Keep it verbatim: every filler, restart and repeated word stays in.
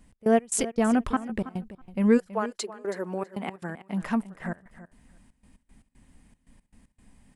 They let her sit down upon a bed, and Ruth wanted to go to her more than ever and comfort her.